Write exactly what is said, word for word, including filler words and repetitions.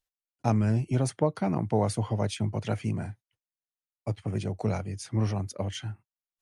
A my i rozpłakaną połasuchować się potrafimy — odpowiedział kulawiec, mrużąc oczy.